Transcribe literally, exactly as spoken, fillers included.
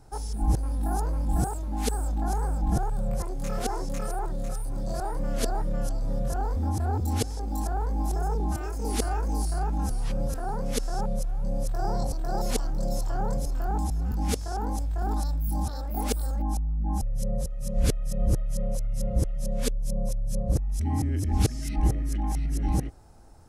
Gehe in die Stadt.